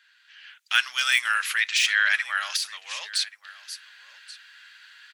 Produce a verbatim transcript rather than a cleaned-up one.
Unwilling or afraid to share anywhere else in the world?